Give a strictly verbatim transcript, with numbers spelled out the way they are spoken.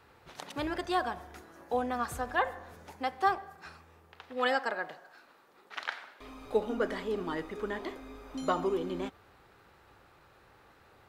මෙන්න මේක තියාගන්න. ඕනනම් අස්සල් කරන්න. නැත්තම් ඕන එකක් කරගන්න. කොහොඹ ගහේ මල් පිපුණාට බඹරු එන්නේ නැහැ.